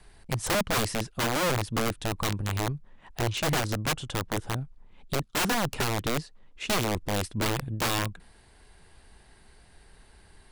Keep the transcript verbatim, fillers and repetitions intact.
In some places, Aurora is believed to accompany him, and she has a Buttertop with her. In other localities, she is replaced by a dog.